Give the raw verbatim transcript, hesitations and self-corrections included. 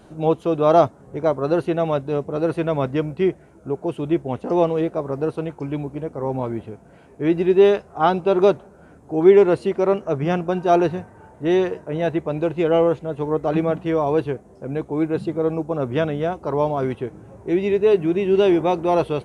महोत्सव द्वारा एक आ प्रदर्शनीना प्रदर्शनीना माध्यमथी लोको सुधी पहोंचाडवानुं एक आ प्रदर्शनी खुल्ली मूकीने करवामां आव्युं छे। एवी ज रीते आ अंतर्गत कोविड रसीकरण अभियान पण चाले छे। जे अहींयाथी पंदर थी अठार वर्षना छोकरो तालीमार्थीओ आवे छे एमने कोविड रसीकरणनुं पण अभियान अहींया करवामां आव्युं छे। एवी ज रीते जुदी जुदा विभाग द्वारा